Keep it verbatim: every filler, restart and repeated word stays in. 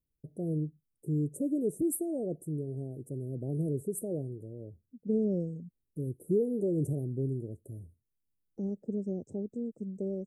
약간 그 최근에 실사화 같은 영화 있잖아요. 만화를 실사화한 거. 네. 네, 그런 거는 잘 안 보는 것 같아요. 아, 그러세요? 저도 근데